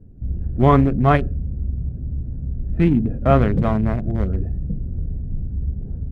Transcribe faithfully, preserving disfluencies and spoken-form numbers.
one that might feed others on that word.